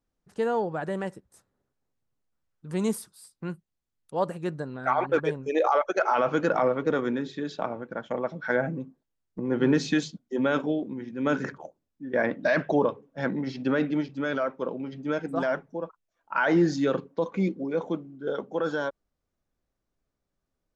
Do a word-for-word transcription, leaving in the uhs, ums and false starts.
كده وبعدين ماتت. فينيسيوس. هم. واضح جدا، يا ما عم مش باين. فيني- على فكره على فكره على فكره فينيسيوس، على فكره عشان اقول لك على حاجه يعني، ان هم. فينيسيوس دماغه مش دماغ يعني لعيب كوره، مش دماغ دي مش دماغ لعيب كوره، ومش دماغ صح. لعيب كوره عايز يرتقي وياخد كره ذهبيه.